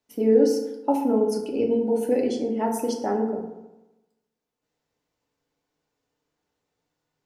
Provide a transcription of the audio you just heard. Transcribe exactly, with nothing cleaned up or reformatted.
Theus Hoffnung zu geben, wofür ich ihm herzlich danke.